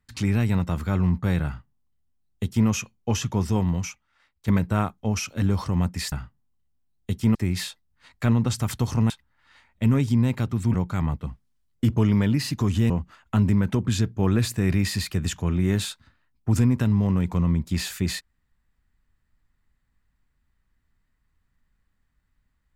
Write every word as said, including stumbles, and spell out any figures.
σκληρά για να τα βγάλουν πέρα, εκείνος ως οικοδόμος και μετά ως ελαιοχρωματιστά. Εκείνος της, κάνοντας ταυτόχρονα, ενώ η γυναίκα του δούλευε κάματο. Η πολυμελής οικογένεια αντιμετώπιζε πολλές στερήσεις και δυσκολίες που δεν ήταν μόνο οικονομικής φύσης.